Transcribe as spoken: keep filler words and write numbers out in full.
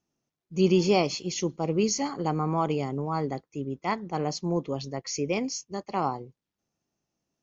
Dirigeix i supervisa la memòria anual d'activitat de les mútues d'accidents de treball.